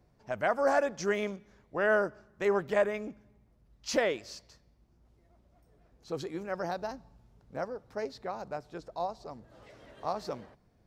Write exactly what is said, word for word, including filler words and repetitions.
have ever had a dream where they were getting chased? So you've never had that? Never? Praise God. That's just awesome. Awesome.